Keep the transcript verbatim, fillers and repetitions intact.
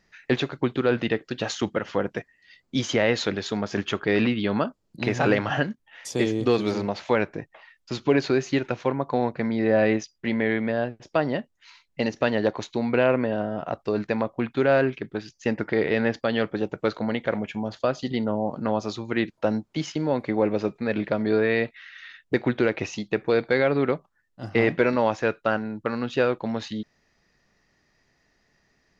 El choque cultural directo ya es súper fuerte. Y si a eso le sumas el choque del idioma, que es Ujú. alemán, es Sí, dos sí, veces sí. más fuerte. Entonces, por eso, de cierta forma, como que mi idea es primero irme a España. En España ya acostumbrarme a, a todo el tema cultural, que pues siento que en español pues ya te puedes comunicar mucho más fácil y no, no vas a sufrir tantísimo, aunque igual vas a tener el cambio de, de cultura que sí te puede pegar duro, eh, Ajá. pero no va a ser tan pronunciado como si